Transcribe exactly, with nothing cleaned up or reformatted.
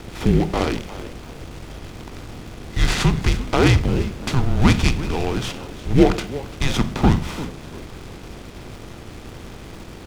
four A. You should be able to recognise what is a proof.